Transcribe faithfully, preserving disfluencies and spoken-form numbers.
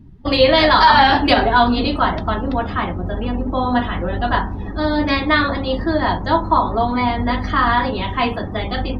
ตรงนี้เลยเหรอเดี๋ยวเอางี้ดีกว่าเดี๋ยวตอนที่โพสถ่ายเดี๋ยวมันจะเรียกพี่โป้มาถ่ายด้วยแล้วก็แบบเออแนะนำอันนี้คือแบบเจ้าของโรงแรมนะคะอะไรเงี้ยใครสนใจก็ติด